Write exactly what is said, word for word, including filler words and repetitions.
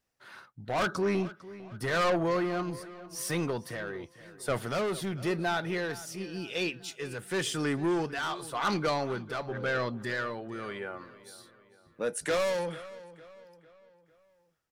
Barkley, Darrell Williams, Singletary. So for those who did not hear, C E H is officially ruled out. So I'm going with double-barrel Darrell Williams. Let's go.